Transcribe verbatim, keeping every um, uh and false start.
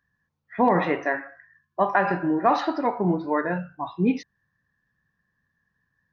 Voorzitter, wat uit het moeras getrokken moet worden, mag niet